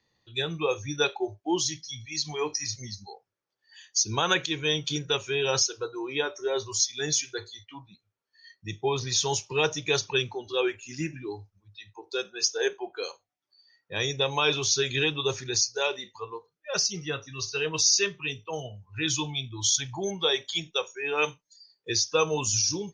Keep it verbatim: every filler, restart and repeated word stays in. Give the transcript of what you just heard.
Ganhando a vida com positivismo e otimismo. Semana que vem, quinta-feira, a sabedoria atrás do silêncio e da quietude. Depois, lições práticas para encontrar o equilíbrio, muito importante nesta época. E ainda mais o segredo da felicidade. Para lo... E assim diante, nós teremos sempre, então, resumindo, segunda e quinta-feira, estamos juntos.